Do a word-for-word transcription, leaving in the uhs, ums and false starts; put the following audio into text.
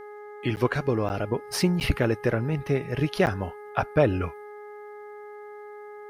Il vocabolo arabo significa letteralmente "richiamo", "appello".